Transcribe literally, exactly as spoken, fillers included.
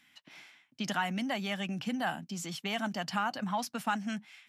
Die drei minderjährigen Kinder, die sich während der Tat im Haus befanden,